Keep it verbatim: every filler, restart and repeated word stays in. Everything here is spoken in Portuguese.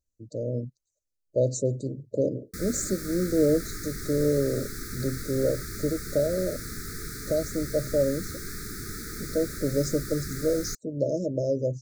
Então, pode ser que quando- um segundo antes do que, do que clicar, faça interferência. Então, tipo, você precisa estudar mais a